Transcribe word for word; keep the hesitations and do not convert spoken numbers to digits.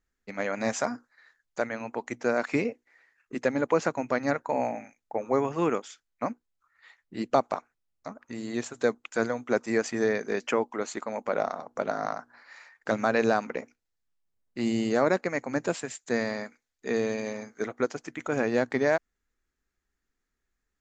y mayonesa, también un poquito de ají, y también lo puedes acompañar con, con huevos duros, ¿no? Y papa, ¿no? Y eso te te sale un platillo así de, de choclo, así como para, para calmar el hambre. Y ahora que me comentas este, eh, de los platos típicos de allá, quería